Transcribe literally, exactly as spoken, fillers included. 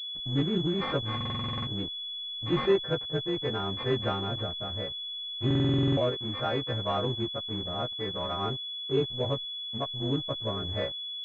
ملی ہوئی سبزی جسے کھٹکھٹے کے نام سے جانا جاتا ہے اور عیسائی تہواروں کی تقریبات کے دوران ایک بہت مقبول پکوان ہے۔